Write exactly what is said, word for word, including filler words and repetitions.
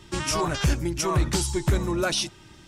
Minciună, minciună-i când spui că nu lași și